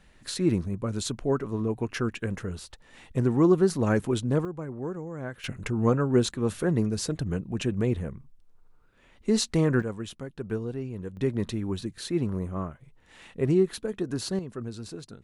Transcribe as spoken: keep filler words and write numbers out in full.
exceedingly by the support of the local church interest, and the rule of his life was never by word or action to run a risk of offending the sentiment which had made him. His standard of respectability and of dignity was exceedingly high, and he expected the same from his assistant.